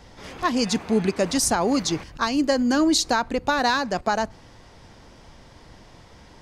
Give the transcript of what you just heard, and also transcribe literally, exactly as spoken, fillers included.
A rede pública de saúde ainda não está preparada para